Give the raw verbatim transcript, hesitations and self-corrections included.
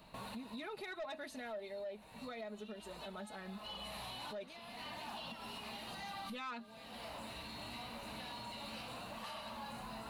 you, you don't care about my personality or like who I am as a person unless I'm like, yeah.